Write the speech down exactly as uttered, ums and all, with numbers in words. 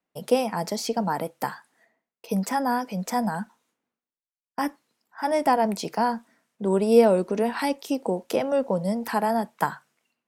에게 아저씨가 말했다. 괜찮아, 괜찮아. 앗! 하늘다람쥐가 놀이의 얼굴을 할퀴고 깨물고는 달아났다.